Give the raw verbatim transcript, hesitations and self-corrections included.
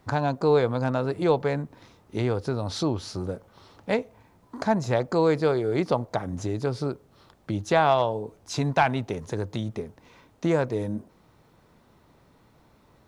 看看各位有没有看到这右边也有这种素食的，哎，看起来各位就有一种感觉，就是比较清淡一点。这个第一点，第二点，